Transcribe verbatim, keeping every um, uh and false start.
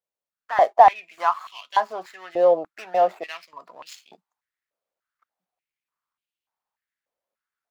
待待遇比较好，但是其实我觉得我们并没有学到什么东西。